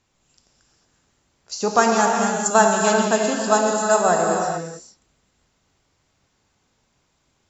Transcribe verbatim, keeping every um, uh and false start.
Все понятно с вами, я не хочу с вами разговаривать.